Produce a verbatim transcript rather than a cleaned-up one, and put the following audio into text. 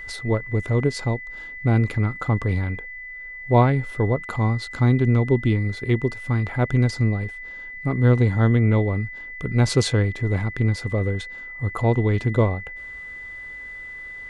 what without its help man cannot comprehend. Why, for what cause, kind and noble beings able to find happiness in life, not merely harming no one, but necessary to the happiness of others, are called away to God.